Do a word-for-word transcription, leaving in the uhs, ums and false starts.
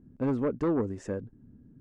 That is what Dilworthy said.